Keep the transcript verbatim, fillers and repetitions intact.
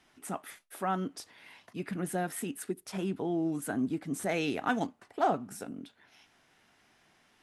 up front. You can reserve seats with tables, and you can say, I want plugs, and